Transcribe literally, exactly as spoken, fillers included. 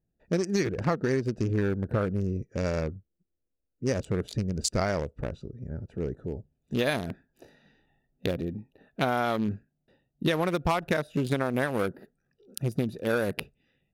And dude, how great is it to hear McCartney, uh, yeah, sort of sing in the style of Presley? You know, it's really cool. Yeah. Yeah, dude. Um, yeah, one of the podcasters in our network, his name's Eric.